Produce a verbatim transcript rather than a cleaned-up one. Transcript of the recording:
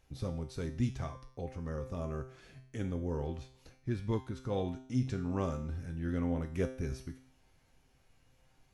and some would say the top ultramarathoner in the world. His book is called Eat and Run, and you're going to want to get this because